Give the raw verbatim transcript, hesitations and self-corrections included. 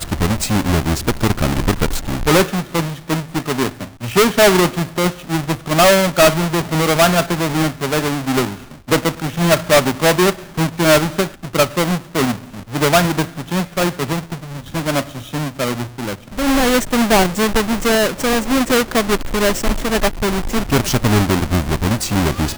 Policji nowy inspektor Kamil Bortewski. Polecam stworzyć policję kobietą. Dzisiejsza uroczystość jest doskonałą okazją do honorowania tego wyjątkowego jubileuszu, do podkreślenia wkładu kobiet, funkcjonariuszek i pracownic policji, budowanie bezpieczeństwa i porządku publicznego na przestrzeni całego stulecia. Dumna jestem bardzo, bo widzę coraz więcej kobiet, które są w szeregach policji. Pierwszy komendant główny policji nowy inspektor